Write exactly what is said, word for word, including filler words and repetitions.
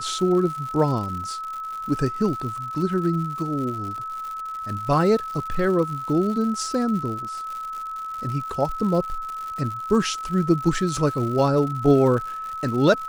sword of bronze, with a hilt of glittering gold, and by it a pair of golden sandals. And he caught them up, and burst through the bushes like a wild boar, and leapt